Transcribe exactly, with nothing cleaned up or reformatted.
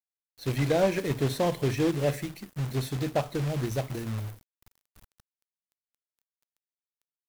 Ce village est au centre géographique de ce département des Ardennes.